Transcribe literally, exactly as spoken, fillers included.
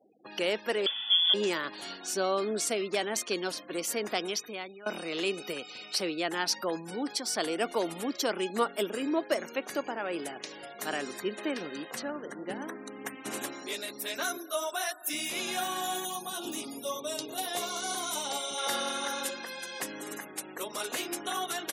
¡Qué premia! Son sevillanas que nos presentan este año Relente. Sevillanas con mucho salero, con mucho ritmo, el ritmo perfecto para bailar. Para lucirte, lo dicho, venga. Viene estrenando vestido lo más lindo del real, lo más lindo del